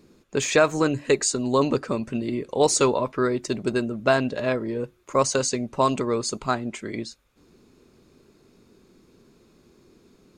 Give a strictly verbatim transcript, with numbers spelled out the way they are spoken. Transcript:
The Shevlin-Hixon Lumber Company also operated within the Bend area, processing ponderosa pine trees.